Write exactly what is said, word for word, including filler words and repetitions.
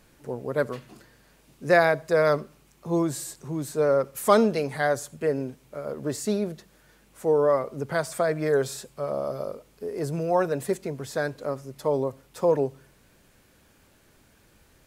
or whatever, that uh, whose, whose uh, funding has been uh, received for uh, the past five years uh, is more than fifteen percent of the total, total